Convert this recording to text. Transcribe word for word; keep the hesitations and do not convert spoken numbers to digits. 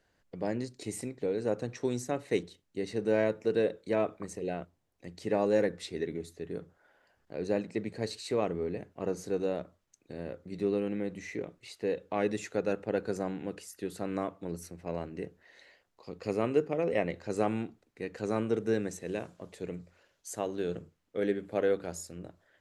Bence kesinlikle öyle. Zaten çoğu insan fake. Yaşadığı hayatları ya mesela e, kiralayarak bir şeyleri gösteriyor. Ya özellikle birkaç kişi var böyle. Ara sıra da e, videolar önüme düşüyor. İşte ayda şu kadar para kazanmak istiyorsan ne yapmalısın falan diye. Ka- Kazandığı para yani kazan ya kazandırdığı mesela atıyorum sallıyorum. Öyle bir para yok aslında.